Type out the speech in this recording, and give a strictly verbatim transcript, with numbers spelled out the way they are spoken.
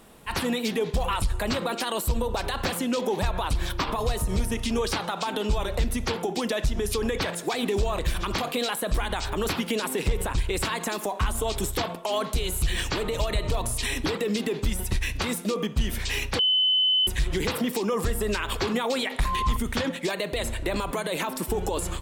Acting in the boss, can you bantaro sombo, but that person no go help us. Upper West music, you know, shut up, bad don't worry. Empty coco, bunja chibe, so naked. Why they worry? I'm talking as a brother, I'm not speaking as a hater. It's high time for us all to stop all this. When they order dogs, let them meet the beast. This no be beef. You hate me for no reason now. If you claim you are the best, then my brother, you have to focus.